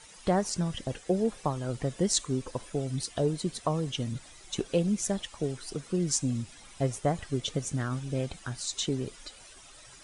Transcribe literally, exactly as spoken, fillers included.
does not at all follow that this group of forms owes its origin to any such course of reasoning as that which has now led us to it.